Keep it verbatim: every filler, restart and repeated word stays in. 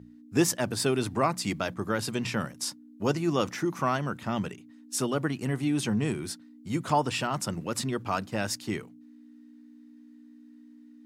This episode is brought to you by Progressive Insurance. Whether you love true crime or comedy, celebrity interviews or news, you call the shots on what's in your podcast queue.